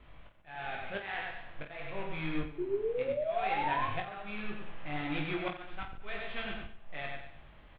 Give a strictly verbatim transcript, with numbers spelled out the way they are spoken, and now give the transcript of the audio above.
uh, class, but I hope you enjoy and that help you. And if you want some questions, uh,